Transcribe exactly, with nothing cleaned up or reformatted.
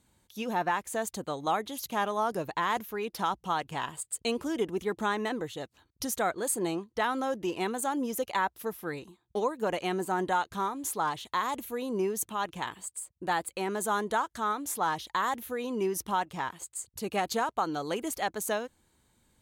you have access to the largest catalog of ad-free top podcasts included with your Prime membership. To start listening, download the Amazon Music app for free or go to amazon.com slash ad-free news podcasts. That's amazon.com slash ad-free news podcasts to catch up on the latest episode.